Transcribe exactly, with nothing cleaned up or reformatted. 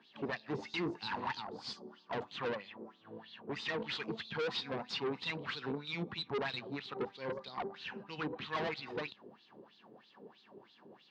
that this is our house of prayer. We thank you for each person that's here. We thank you for the new people that are here for the first time. Lord, we pray to thank you.